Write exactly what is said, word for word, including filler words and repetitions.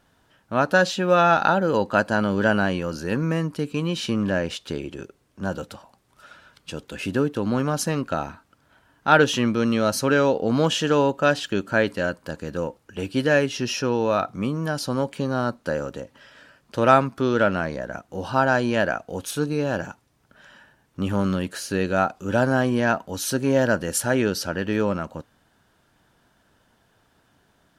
私はあるお方の占いを全面的に信頼している、などと。ちょっとひどいと思いませんか？ある新聞にはそれを面白おかしく書いてあったけど、歴代首相はみんなその気があったようで、トランプ占いやら、お祓いやら、お告げやら、日本の行く末が占いやお告げやらで左右されるようなこと、